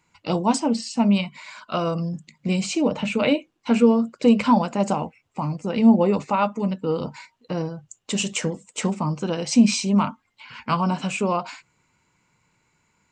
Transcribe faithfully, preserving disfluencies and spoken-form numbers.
呃 WhatsApp 上面，嗯、联系我，他说，哎，他说最近看我在找房子，因为我有发布那个呃，就是求求房子的信息嘛。然后呢，他说